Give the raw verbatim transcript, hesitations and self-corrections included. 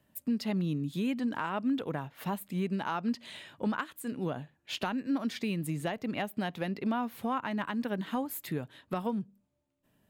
Termin jeden Abend oder fast jeden Abend um achtzehn Uhr standen und stehen sie seit dem ersten Advent immer vor einer anderen Haustür. Warum?